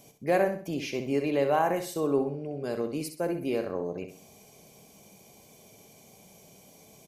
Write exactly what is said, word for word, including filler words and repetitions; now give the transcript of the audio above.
garantisce di rilevare solo un numero dispari di errori.